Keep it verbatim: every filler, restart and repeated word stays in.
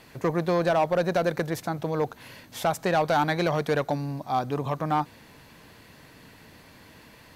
প্রকৃত যারা অপরাধী তাদেরকে দৃষ্টান্তমূলক শাস্তির আওতায় আনা গেলে হয়তো এরকম দুর্ঘটনা